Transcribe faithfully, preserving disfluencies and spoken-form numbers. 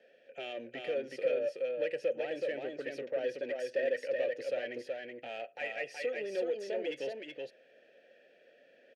Um, because, um, because uh, like I said, Lions fans were pretty surprised and ecstatic about the signing. Uh, I, I certainly know what some Eagles